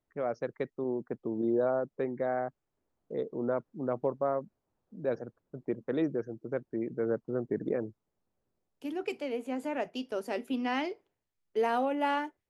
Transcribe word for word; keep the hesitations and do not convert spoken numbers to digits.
que va a hacer que tu, que tu vida tenga eh, una, una forma de hacerte sentir feliz, de hacerte sentir, de hacerte sentir bien. ¿Qué es lo que te decía hace ratito? O sea, al final, la ola